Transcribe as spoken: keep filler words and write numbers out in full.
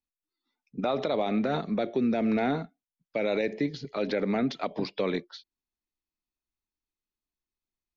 D'altra banda, va condemnar per herètics als Germans Apostòlics.